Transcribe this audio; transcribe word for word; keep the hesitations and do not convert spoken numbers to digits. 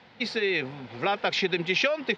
W latach siedemdziesiątych